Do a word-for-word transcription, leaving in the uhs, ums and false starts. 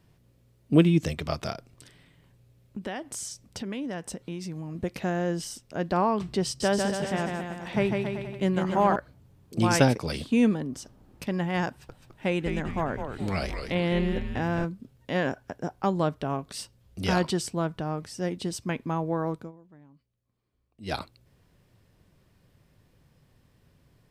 What do you think about that? That's, to me, that's an easy one because a dog just doesn't have, have hate, hate in their heart. Like exactly. Humans can have hate in their heart. Right. And, uh, and I love dogs. Yeah. I just love dogs. They just make my world go around. Yeah.